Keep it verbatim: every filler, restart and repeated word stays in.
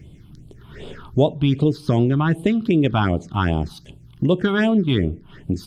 "What Beatles song am I thinking about?" I asked. "Look around you and